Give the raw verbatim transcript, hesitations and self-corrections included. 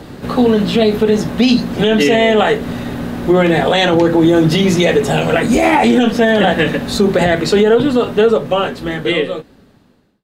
Cool and Dre for this beat. You know what I'm yeah. saying? Like, we were in Atlanta working with Young Jeezy at the time. We're like, yeah, you know what I'm saying? Like, super happy. So yeah, there was just a, there's a bunch, man. But yeah.